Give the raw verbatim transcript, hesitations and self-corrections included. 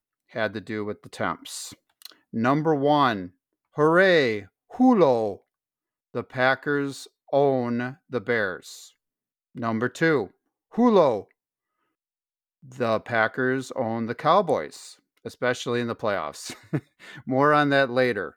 had to do with the temps. Number one, hooray, hulo. The Packers own the Bears. Number two, hulo. The Packers own the Cowboys, especially in the playoffs. More on that later.